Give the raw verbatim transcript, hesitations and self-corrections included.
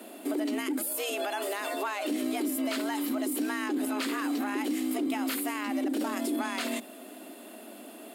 for the Nazi, but I'm not white. Yes, they left with a smile, cause I'm hot, right? Think outside of the box, right?